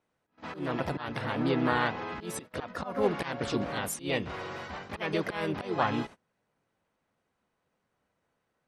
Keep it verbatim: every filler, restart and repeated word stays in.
นำรัฐบาลทหารเมียนมามีสิทธิ์กลับเข้าร่วมการประชุมอาเซียนขณะเดียวกันไต้หวัน